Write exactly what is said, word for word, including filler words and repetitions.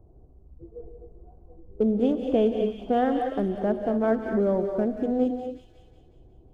In this case, terms and customers will continue